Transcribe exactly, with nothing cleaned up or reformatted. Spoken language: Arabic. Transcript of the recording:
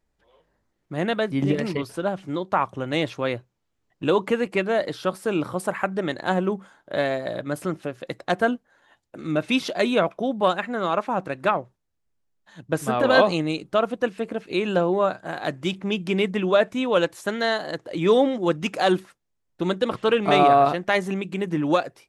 ما هنا بقى دي اللي تيجي انا نبص شايفها. لها في نقطة عقلانية شوية. لو كده كده الشخص اللي خسر حد من اهله، آه مثلا في في- اتقتل، مفيش اي عقوبة احنا نعرفها هترجعه. بس ما انت هو بقى اه. يعني تعرف انت الفكرة في ايه، اللي هو اديك مية جنيه دلوقتي ولا تستنى يوم واديك ألف؟ ثم انت مختار ال مية عشان آه، انت عايز ال مية جنيه دلوقتي.